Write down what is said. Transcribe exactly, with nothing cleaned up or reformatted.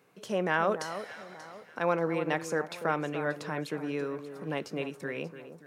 came out. I want to read an excerpt from a New York Times review from nineteen eighty-three.